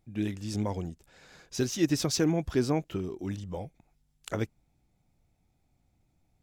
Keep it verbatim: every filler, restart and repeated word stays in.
de l'église maronite. Celle-ci est essentiellement présente au Liban, avec